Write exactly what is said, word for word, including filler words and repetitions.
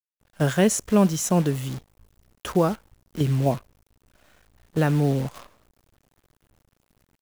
resplendissant de vie, toi et moi. L'amour.